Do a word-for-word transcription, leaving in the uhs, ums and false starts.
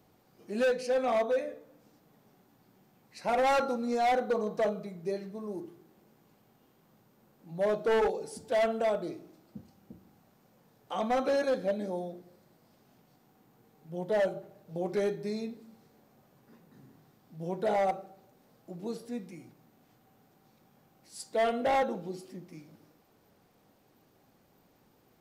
election হবে সারা দুনিয়ার গণতান্ত্রিক দেশগুলোর মতো স্ট্যান্ডার্ডে আমাদের এখানেও ভোটার ভোটের দিন ভোটার উপস্থিতি স্ট্যান্ডার্ড উপস্থিতি